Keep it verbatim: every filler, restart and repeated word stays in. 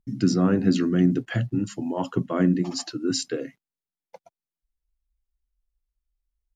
design has remained the pattern for marker bindings to this day.